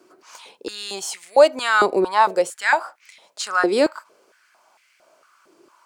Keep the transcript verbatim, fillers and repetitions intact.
И сегодня у меня в гостях человек,